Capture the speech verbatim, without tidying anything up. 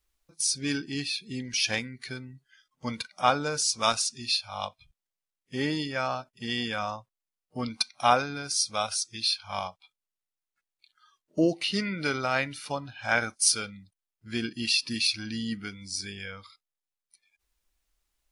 will ich ihm schenken und alles, was ich hab. Eja, eja, und alles, was ich hab. O Kindelein von Herzen, will ich dich lieben sehr.